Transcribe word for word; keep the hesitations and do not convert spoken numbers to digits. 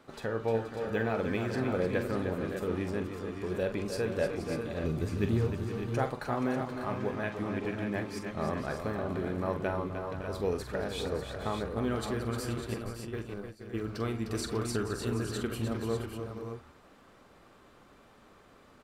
terrible. They're not amazing, but I definitely want to throw these in. But with that being said, that will be the end of this video. Drop a comment on what map you want me to do next. Um, I plan on doing Meltdown as well as Crash, so comment. Let me know what you guys want to see. You know, join the Discord server in the description down below.